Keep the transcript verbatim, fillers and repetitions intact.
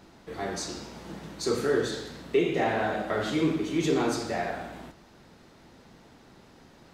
Privacy. So first, big data are huge, huge amounts of data